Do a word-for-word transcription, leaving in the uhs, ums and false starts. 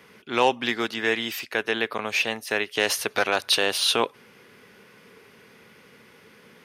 L'obbligo di verifica delle conoscenze richieste per l'accesso